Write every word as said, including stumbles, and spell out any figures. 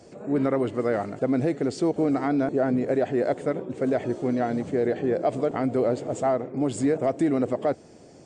ونروج بضياعنا. لما نهيكل السوق يكون عندنا يعني اريحيه اكثر، الفلاح يكون يعني في اريحيه افضل، عنده اسعار مجزيه تغطي له نفقات.